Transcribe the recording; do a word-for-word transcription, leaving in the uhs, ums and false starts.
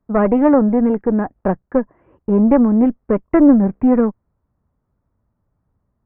വടികൾ ഉന്തി നിൽക്കുന്ന ട്രക്ക് എന്റെ മുന്നിൽ പെട്ടെന്ന് നിർത്തിയടോ.